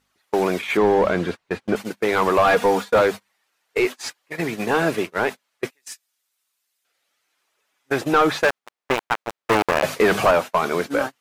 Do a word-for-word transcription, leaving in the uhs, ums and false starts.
falling short and just, just being unreliable. So it's going to be nervy, right? Because there's no sense in a playoff final, is there?